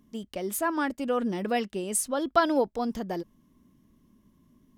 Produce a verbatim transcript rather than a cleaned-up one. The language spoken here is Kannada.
ಈ ಕೆಲ್ಸ ಮಾಡ್ತಿರೋರ್ ನಡವಳಿಕೆ ಸ್ವಲ್ಪನೂ ಒಪ್ಪೋಂಥದ್ದಲ್ಲ.